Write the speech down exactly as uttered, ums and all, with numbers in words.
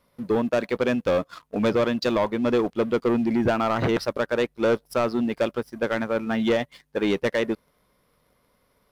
दोन तारखेपर्यंत उमेदवारांच्या लॉग इन मध्ये उपलब्ध करून दिली जाणार आहे। अशा प्रकारे क्लर्कचा अजून निकाल प्रसिद्ध करण्यात आला नाहीये, तर येत्या काही दिवसात